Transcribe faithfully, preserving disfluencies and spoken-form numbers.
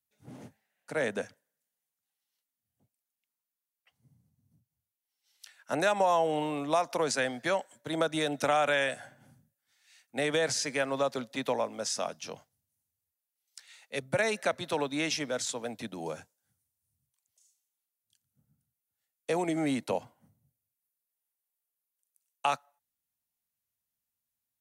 crede. Andiamo a un l'altro esempio, prima di entrare nei versi che hanno dato il titolo al messaggio. Ebrei capitolo dieci, verso ventidue. È un invito a